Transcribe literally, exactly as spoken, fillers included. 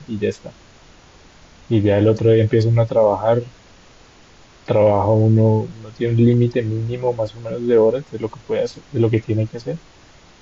y ya está. Y ya el otro día empieza uno a trabajar, trabaja uno, uno tiene un límite mínimo más o menos de horas de lo que puede hacer, de lo que tiene que hacer.